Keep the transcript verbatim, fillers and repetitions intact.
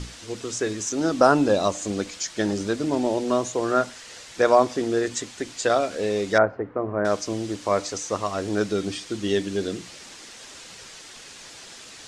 Potter serisini ben de aslında küçükken izledim ama ondan sonra devam filmleri çıktıkça e, gerçekten hayatımın bir parçası haline dönüştü diyebilirim.